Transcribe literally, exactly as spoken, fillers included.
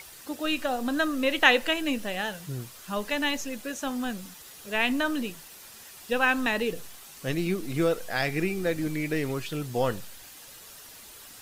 को कोई मतलब मेरे टाइप का ही नहीं था यार. How can I sleep with someone randomly जब I am married? And you you are agreeing that you need an emotional bond.